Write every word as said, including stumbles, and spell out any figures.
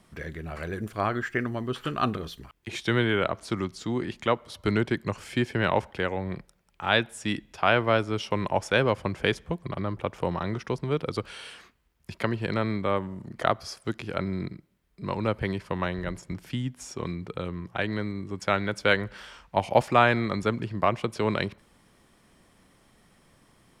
der generell in Frage stehen und man müsste ein anderes machen. Ich stimme dir da absolut zu. Ich glaube, es benötigt noch viel, viel mehr Aufklärung, als sie teilweise schon auch selber von Facebook und anderen Plattformen angestoßen wird. Also ich kann mich erinnern, da gab es wirklich an, mal unabhängig von meinen ganzen Feeds und ähm, eigenen sozialen Netzwerken, auch offline an sämtlichen Bahnstationen eigentlich